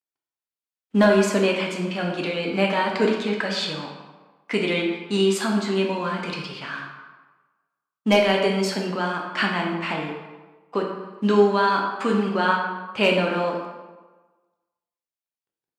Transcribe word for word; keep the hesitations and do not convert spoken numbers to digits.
너희 손에 가진 병기를 내가 돌이킬 것이요 그들을 이 성중에 모아 들으리라. 내가 든 손과 강한 팔, 곧 노와 분과 대너로